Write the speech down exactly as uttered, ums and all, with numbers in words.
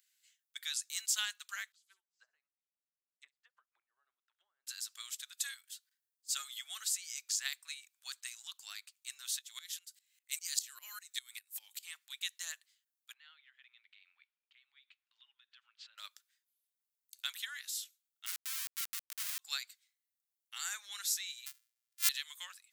Because inside the practice field setting, it's different when you're running with the ones as opposed to the twos. So you want to see exactly what they look like in those situations. And yes, you're already doing it in fall camp, we get that, but now you're heading into game week. Game week, a little bit different setup. I'm curious. I look like I want to see J J McCarthy.